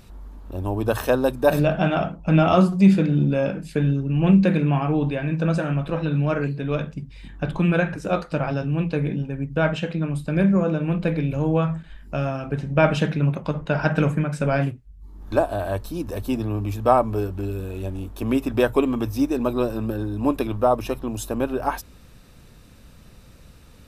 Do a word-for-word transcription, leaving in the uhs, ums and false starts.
يعني هو بيدخل لك دخل. لا، انا انا قصدي في ال- في المنتج المعروض. يعني انت مثلا لما تروح للمورد دلوقتي، هتكون مركز اكتر على المنتج اللي بيتباع بشكل مستمر، ولا المنتج اللي هو آه بتتباع بشكل متقطع حتى لو في مكسب عالي؟ لا اكيد اكيد انه بيتباع ب... ب... يعني كميه البيع كل ما بتزيد المجل... المنتج اللي بيتباع بشكل مستمر احسن.